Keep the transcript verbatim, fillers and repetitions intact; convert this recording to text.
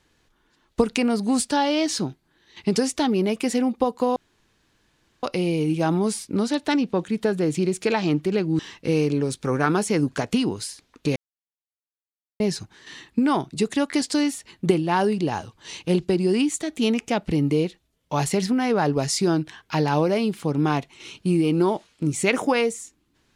porque nos gusta eso. Entonces también hay que ser un poco, eh, digamos, no ser tan hipócritas de decir es que a la gente le gustan eh, los programas educativos. Que eso. No, yo creo que esto es de lado y lado. El periodista tiene que aprender o hacerse una evaluación a la hora de informar y de no ni ser juez,